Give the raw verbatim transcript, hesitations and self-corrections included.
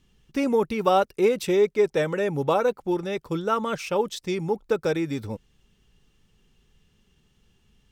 સૌથી મોટી વાત એ છે કે તેમણે મુબારકપુરને ખુલ્લામાં શૌચથી મુક્ત કરી દીધું.